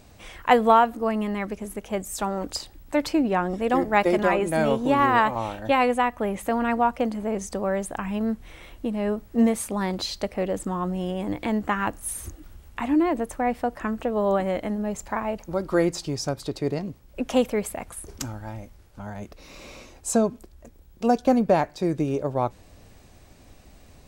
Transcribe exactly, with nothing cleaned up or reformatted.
I love going in there because the kids don't, they're too young. They don't they, recognize they don't know me. Who yeah, you are. Yeah, exactly. So when I walk into those doors, I'm, you know, Miss Lynch, Dakota's mommy, and, and that's, I don't know, that's where I feel comfortable and, and the most pride. What grades do you substitute in? K through six. All right, all right. So, like getting back to the Iraq